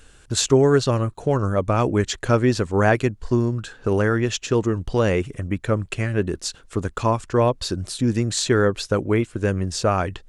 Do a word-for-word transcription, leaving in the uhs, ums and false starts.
The store is on a corner about which coveys of ragged-plumed, hilarious children play and become candidates for the cough drops and soothing syrups that wait for them inside.